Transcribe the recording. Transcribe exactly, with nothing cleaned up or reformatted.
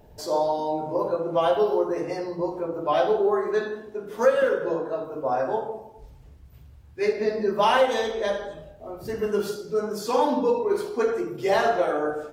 song book of the Bible, or the hymn book of the Bible, or even the prayer book of the Bible. They've been divided at, see, when the, when the song book was put together,